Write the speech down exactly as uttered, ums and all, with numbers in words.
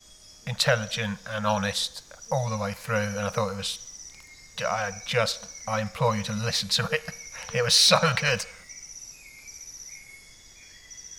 intelligent and honest all the way through, and I thought it was, I just, I implore you to listen to it. It was so good.